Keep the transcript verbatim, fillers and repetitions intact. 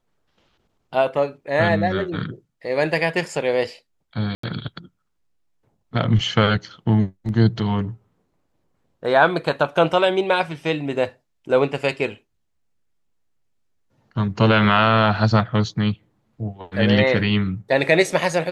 اه طب اه لا كان لازم. يبقى انت كده هتخسر يا باشا. آه لا مش فاكر، ممكن تقول. يا عم كان، طب كان طالع مين معاه في الفيلم ده لو انت فاكر؟ كان طالع معاه حسن حسني ونيللي تمام. كريم. كان كان اسم حسن